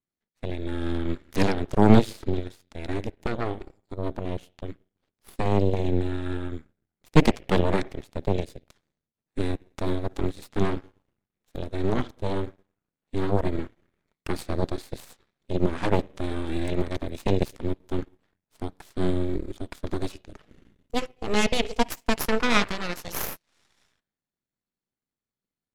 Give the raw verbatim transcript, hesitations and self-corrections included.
selline element ruumis, millest ei räägita aga, aga võib-olla just selline tekitab palju rääkimist ja tülisid. Et võtame siis täna selle teema lahti ja, ja uurime, kas ja kuidas siis ilma hävita ja, ja ilma kedagi sildistamata saaks, saaks seda käsitleda. Jah, ja meie piiblitekst peaks on ka täna siis